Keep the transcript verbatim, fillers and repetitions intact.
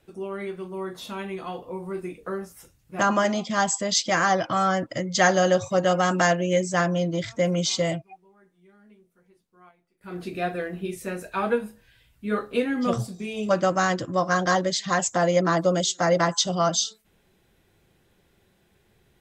زمانی که هستش که الان جلال خداوند بر روی زمین ریخته میشه خداوند واقعا قلبش هست برای مردمش، برای بچه هاش.